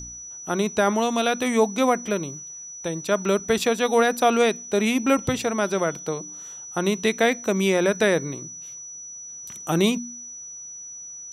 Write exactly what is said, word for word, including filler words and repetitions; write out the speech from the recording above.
आणि त्यामुळे मला ते योग्य वाटलं नाही. त्यांच्या ब्लड प्रेशरच्या गोळ्या चालू आहेत तरीही ब्लड प्रेशर माझं वाढतं आणि ते काही कमी यायला तयार नाही. आणि